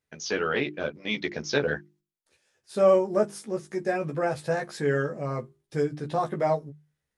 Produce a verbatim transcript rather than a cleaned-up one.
consider uh, need to consider. So let's let's get down to the brass tacks here uh, to to talk about